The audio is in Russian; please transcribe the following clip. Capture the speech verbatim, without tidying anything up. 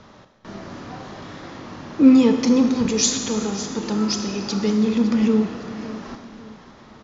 нет ты не будешь сто раз потому что я тебя не люблю